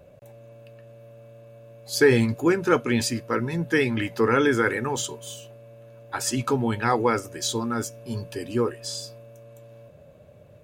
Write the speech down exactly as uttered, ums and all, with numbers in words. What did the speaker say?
Se encuentra principalmente en litorales arenosos, así como en aguas de zonas interiores.